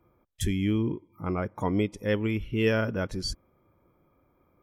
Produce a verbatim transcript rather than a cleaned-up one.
to you, and I commit every hair that is